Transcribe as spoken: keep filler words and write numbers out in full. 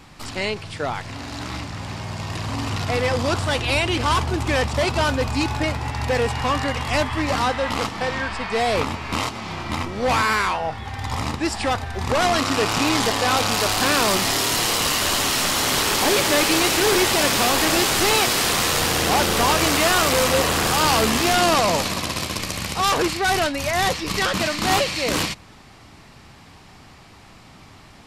tank truck. And it looks like Andy Hoffman's going to take on the deep pit that has conquered every other competitor today. Wow. This truck well into the teens of thousands of pounds. Oh, he's making it through. He's going to conquer this pit. Oh, it's bogging down a little bit. Oh, no. Oh, he's right on the edge. He's not going to make it.